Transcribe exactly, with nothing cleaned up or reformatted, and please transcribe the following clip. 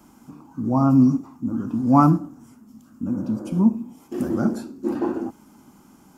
one, negative one, negative two, like that.